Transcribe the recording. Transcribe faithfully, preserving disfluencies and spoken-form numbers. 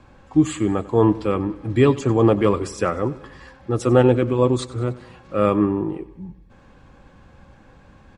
дыскусію наконт бел-чырвона-белага сцяга нацыянальнага беларускага.